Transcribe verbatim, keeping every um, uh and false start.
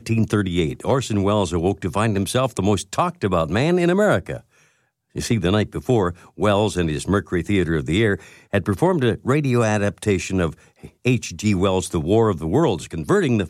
nineteen thirty-eight, Orson Welles awoke to find himself the most talked-about man in America. You see, the night before, Welles and his Mercury Theater of the Air had performed a radio adaptation of H G Wells' The War of the Worlds, converting the